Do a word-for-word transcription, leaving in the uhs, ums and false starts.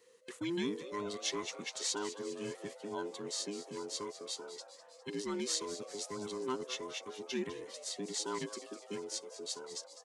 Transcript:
If we knew that you as a church wished to save them in year fifty-one to receive the uncircumcised, it is only so because there was another church of the Judaists who decided to keep the uncircumcised.